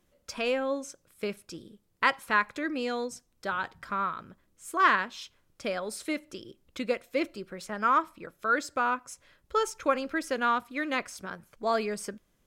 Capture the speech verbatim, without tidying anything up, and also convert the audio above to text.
Tales fifty at factormeals.com slash Tales fifty to get fifty percent off your first box plus twenty percent off your next month while you're sub-